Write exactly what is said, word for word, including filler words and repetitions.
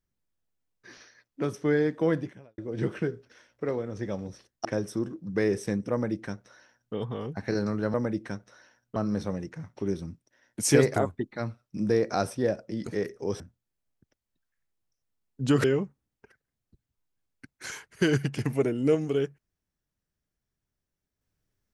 Nos puede como indicar algo, yo creo. Pero bueno, sigamos. Acá el sur, B, Centroamérica. Ajá. Acá ya no lo llama América, man, Mesoamérica, curioso. C, Cierto. África, D, Asia y E, Oceanía. Yo creo que por el nombre